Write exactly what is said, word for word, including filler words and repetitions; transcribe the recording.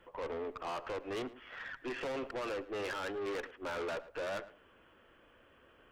akarunk átadni. Viszont van egy néhány érv mellette.